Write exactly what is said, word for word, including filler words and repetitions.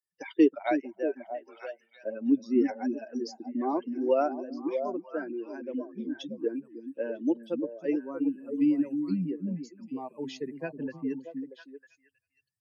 تحقيق عائدات مجزية على الاستثمار. والمحور الثاني وهذا مهم جدا مرتبط أيضا بنوعية الاستثمار أو الشركات التي يدخل